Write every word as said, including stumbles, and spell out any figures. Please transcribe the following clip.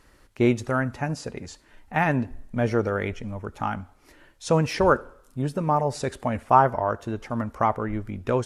gauge their intensities, and measure their aging over time. So in short, use the Model six point five R to determine proper U V dose